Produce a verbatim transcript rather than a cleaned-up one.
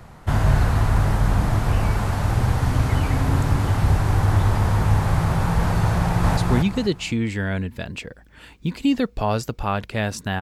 Where you get to choose your own adventure. You can either pause the podcast now